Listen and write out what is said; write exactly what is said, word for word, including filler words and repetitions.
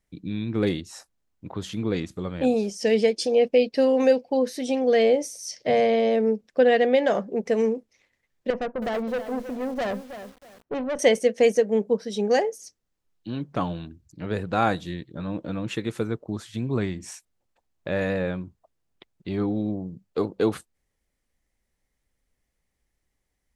em inglês. Um curso de inglês, pelo menos. Isso, eu já tinha feito o meu curso de inglês, é, quando eu era menor. Então, para a faculdade já consegui usar. E você, você fez algum curso de inglês? Então, na verdade, eu não, eu não cheguei a fazer curso de inglês. É, eu, eu, eu